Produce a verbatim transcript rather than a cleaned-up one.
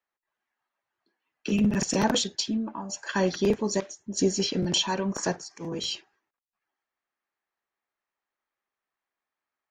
Gegen das serbische Team aus Kraljevo setzten sie sich im Entscheidungssatz durch.